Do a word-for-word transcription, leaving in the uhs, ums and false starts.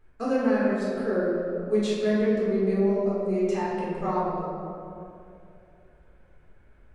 Other matters occurred which rendered the renewal of the attack improbable.